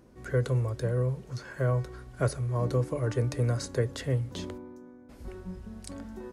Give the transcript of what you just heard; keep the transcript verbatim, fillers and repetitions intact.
Puerto Madero was hailed as a model for Argentina's state change.